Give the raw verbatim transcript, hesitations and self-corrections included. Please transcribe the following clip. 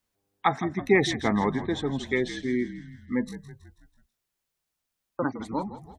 αθλητικές ικανότητες έχουν σχέση με τον αθλητισμό.